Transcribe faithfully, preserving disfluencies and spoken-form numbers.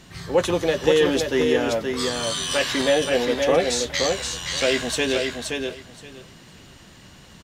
What you're looking at there is the, uh, the uh, battery management and electronics. electronics. So you can see that. So you can see that